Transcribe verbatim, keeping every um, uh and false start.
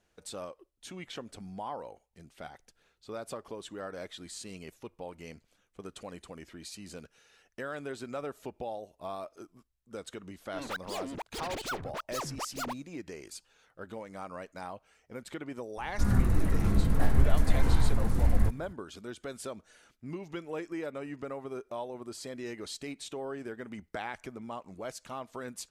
It's uh, two weeks from tomorrow, in fact. So that's how close we are to actually seeing a football game for the twenty twenty-three season. Aaron, there's another football uh, that's going to be fast on the horizon. College football, S E C Media Days are going on right now, and it's going to be the last Media Days without Texas and Oklahoma members. And there's been some movement lately. I know you've been over the all over the San Diego State story. They're going to be back in the Mountain West Conference.